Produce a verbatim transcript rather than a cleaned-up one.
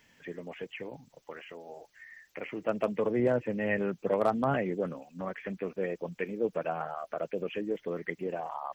Así lo hemos hecho, por eso resultan tantos días en el programa y, bueno, no exentos de contenido para, para todos ellos, todo el que quiera